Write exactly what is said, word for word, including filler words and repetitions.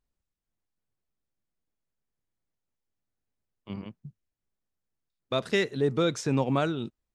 Mhm. Bah après, les bugs, c'est normal.